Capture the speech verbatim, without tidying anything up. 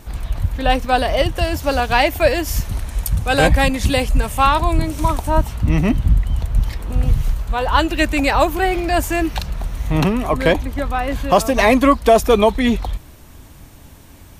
Vielleicht weil er älter ist, weil er reifer ist, weil er ja. keine schlechten Erfahrungen gemacht hat. Mhm. Weil andere Dinge aufregender sind. Mhm, okay. Möglicherweise. Hast du den Eindruck, dass der Nobby